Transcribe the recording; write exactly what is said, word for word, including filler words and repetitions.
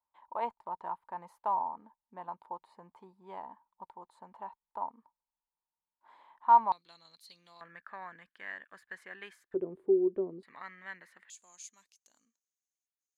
och ett var till Afghanistan mellan tjugohundratio och tjugotretton. Han var bland annat signalmekaniker och specialist på de fordon som användes av Försvarsmakten.